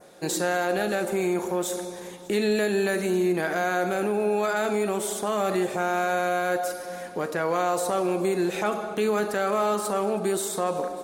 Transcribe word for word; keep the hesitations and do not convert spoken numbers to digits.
الإنسان لفي خسر إلا الذين آمنوا وعملوا الصالحات وتواصوا بالحق وتواصوا بالصبر.